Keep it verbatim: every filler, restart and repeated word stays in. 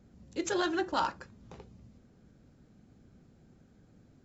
It's eleven o'clock.